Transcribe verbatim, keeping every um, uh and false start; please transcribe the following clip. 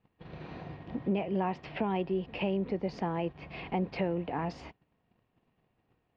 last Friday came to the site and told us